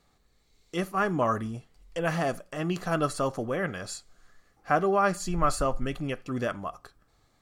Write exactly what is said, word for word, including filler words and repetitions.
if I'm Marty and I have any kind of self-awareness, how do I see myself making it through that muck?